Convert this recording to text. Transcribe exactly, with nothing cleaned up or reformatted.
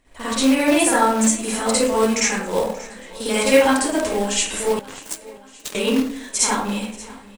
Touching her in his arms, he felt her body tremble. He led her up to the porch before... Jane, tell me,